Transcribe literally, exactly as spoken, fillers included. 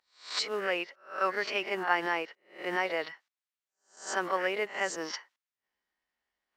Too late, overtaken by night, benighted. Some belated peasant.